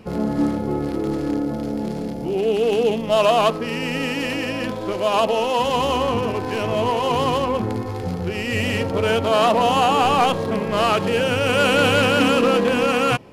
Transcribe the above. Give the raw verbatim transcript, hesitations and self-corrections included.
Malati свободен он, ты предалась надежде.